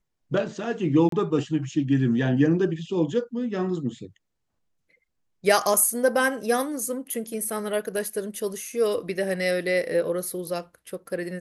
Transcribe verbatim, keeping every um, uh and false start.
Ben sadece yolda başına bir şey gelir mi? Yani yanında birisi olacak mı? Yalnız mısın? Ya aslında ben yalnızım çünkü insanlar arkadaşlarım çalışıyor. Bir de hani öyle e, orası uzak çok Karadeniz